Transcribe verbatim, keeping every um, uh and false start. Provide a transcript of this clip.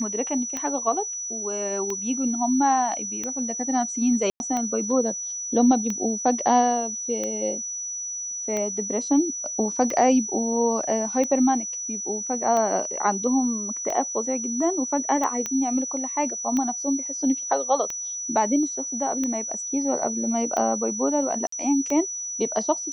مدركة إن في حاجة غلط و وبييجوا إن هُم بيروحوا لدكاترة نفسيين زي مثلًا الbipolar اللي هُم بيبقوا فجأة في في depression وفجأة يبقوا آآ hypermanic بيبقوا فجأة عندهم اكتئاب فظيع جدًا وفجأة لأ عايزين يعملوا كل حاجة، فهُم نفسهم بيحسّوا إن في حاجة غلط، وبعدين الشخص ده قبل ما يبقى schizo والّا قبل ما يبقى bipolar والّا أيًا كان، بيبقى شخص